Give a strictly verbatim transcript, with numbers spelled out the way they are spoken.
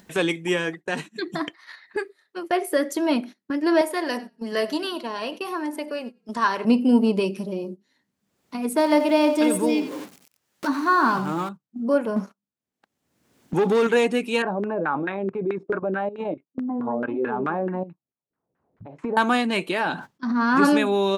ऐसा लिख दिया लगता है। पर सच में मतलब ऐसा लग लग ही नहीं रहा है कि हम ऐसे कोई धार्मिक मूवी देख रहे हैं। ऐसा लग रहा है अरे वो जैसे हाँ, हाँ, बोलो। वो बोल रहे थे कि यार हमने रामायण के बेस पर बनाई है मैं और वही ये बोल रही रामायण है। ऐसी रामायण है क्या? हाँ, जिसमें वो